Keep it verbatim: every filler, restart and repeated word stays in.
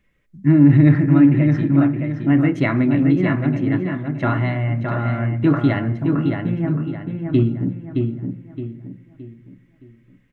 Vâng, thì chị vâng, mà giới trẻ mình em nghĩ là nó chỉ là trò hề, trò tiêu khiển, tiêu khiển thì thì